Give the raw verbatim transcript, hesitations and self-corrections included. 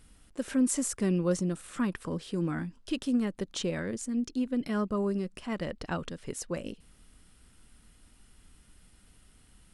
The Franciscan was in a frightful humor, kicking at the chairs and even elbowing a cadet out of his way.